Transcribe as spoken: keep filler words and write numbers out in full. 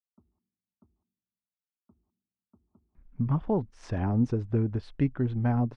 Muffled sounds as though the speaker's mouth